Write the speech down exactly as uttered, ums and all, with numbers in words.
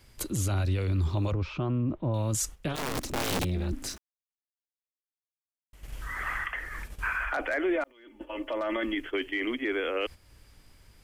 zárja ön hamarosan az elmúlt négy évet? Hát előjáróban talán annyit, hogy én úgy érem,